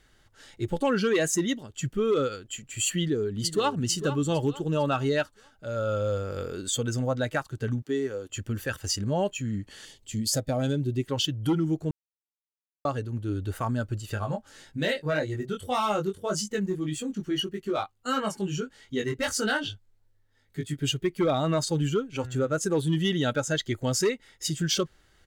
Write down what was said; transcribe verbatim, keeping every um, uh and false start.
Et pourtant le jeu est assez libre, tu peux, euh, tu, tu suis le, l'histoire, mais si tu as besoin de retourner en arrière euh, sur des endroits de la carte que tu as loupé, euh, tu peux le faire facilement. Tu, tu, ça permet même de déclencher de nouveaux combats et donc de, de farmer un peu différemment. Mais voilà, il y avait deux trois, deux, trois items d'évolution que tu pouvais choper que à un instant du jeu. Il y a des personnages que tu peux choper que à un instant du jeu. Genre mmh. tu vas passer dans une ville, il y a un personnage qui est coincé, si tu le chopes